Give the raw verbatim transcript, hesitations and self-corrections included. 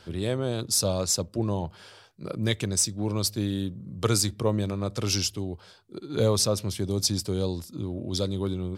vrijeme sa, sa puno neke nesigurnosti, brzih promjena na tržištu. Evo sad smo svjedoci isto, jel, u zadnjih godinu